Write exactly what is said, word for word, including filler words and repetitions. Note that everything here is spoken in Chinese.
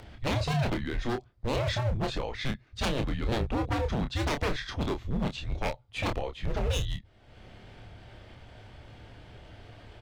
人监委员说，民生无小事，建议委员们多关注街道办事处的服务情况，确保群众利益。